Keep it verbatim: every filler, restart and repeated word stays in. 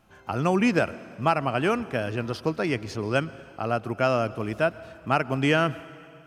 El nou líder, Marc Magallón, que ja ens escolta i a qui saludem a la trucada d'actualitat. Marc, bon dia.